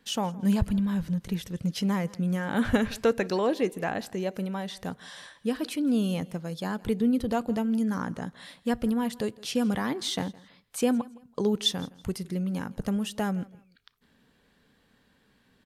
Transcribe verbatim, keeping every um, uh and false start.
Хорошо, но я понимаю внутри, что вот начинает меня что-то гложить, да, что я понимаю, что я хочу не этого, я приду не туда, куда мне надо. Я понимаю, что чем раньше, тем лучше будет для меня, потому что